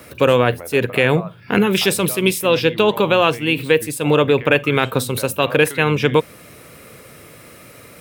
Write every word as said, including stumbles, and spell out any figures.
podporovať cirkev. A navyše som si myslel, že toľko veľa zlých vecí som urobil predtým, ako som sa stal kresťanom, že Boh